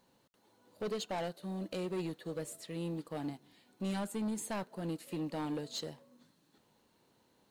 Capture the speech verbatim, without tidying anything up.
خودش براتون عیب یوتیوب استریم میکنه. نیازی نیست صبر کنید فیلم دانلود شه.